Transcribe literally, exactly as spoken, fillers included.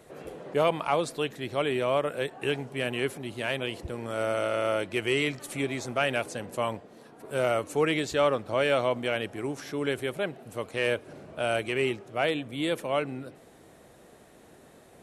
Wir haben ausdrücklich alle Jahre irgendwie eine öffentliche Einrichtung äh, gewählt für diesen Weihnachtsempfang. Äh, voriges Jahr und heuer haben wir eine Berufsschule für Fremdenverkehr äh, gewählt, weil wir vor allem